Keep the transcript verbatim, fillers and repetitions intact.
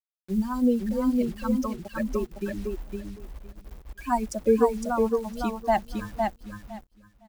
หน้านี้ก็ยังเห็นทำตัวทำตัวดีใครจะไปรู้เราคิดแบบคิดแบบ